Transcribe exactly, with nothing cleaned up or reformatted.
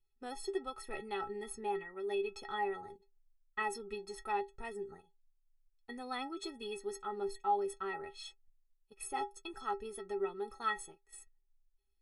Most of the books written out in this manner related to Ireland, as would be described presently, and the language of these was almost always Irish, except in copies of the Roman classics.